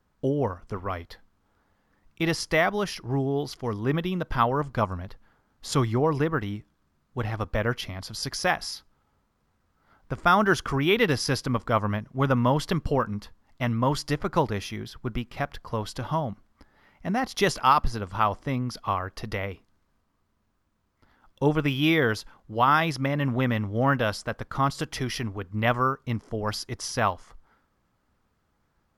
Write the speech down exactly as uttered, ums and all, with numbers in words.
or the right. It established rules for limiting the power of government so your liberty would have a better chance of success. The founders created a system of government where the most important and most difficult issues would be kept close to home. And that's just opposite of how things are today. Over the years, wise men and women warned us that the Constitution would never enforce itself.